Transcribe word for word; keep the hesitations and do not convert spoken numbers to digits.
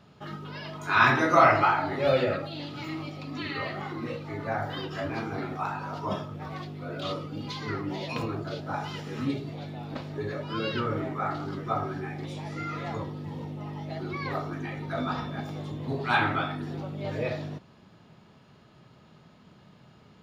Ah, cho con bạn yo yo. Để cái ra cái năng này bạn là không. Rồi không là tất cả cái gì. Bây giờ tôi đưa vàng vàng này không. Vàng này các bạn đã cũng làm vậy.